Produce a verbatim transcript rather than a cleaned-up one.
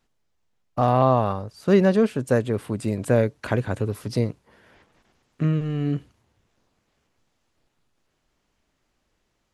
啊，所以那就是在这附近，在卡里卡特的附近。嗯，